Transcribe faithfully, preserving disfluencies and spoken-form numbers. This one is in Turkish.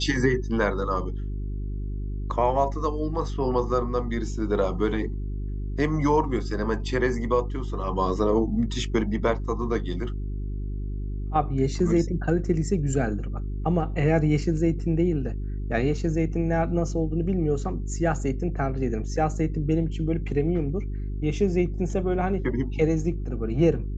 çiğ zeytinlerden abi. Kahvaltıda olmazsa olmazlarından birisidir abi. Böyle hem yormuyor seni, hemen çerez gibi atıyorsun abi ağzına. O müthiş böyle biber tadı da gelir. Abi yeşil Böyle zeytin kaliteliyse güzeldir bak. Ama eğer yeşil zeytin değil de, yani yeşil zeytin ne- nasıl olduğunu bilmiyorsam siyah zeytin tercih ederim. Siyah zeytin benim için böyle premiumdur. Yeşil zeytinse böyle hani çerezliktir, böyle yerim.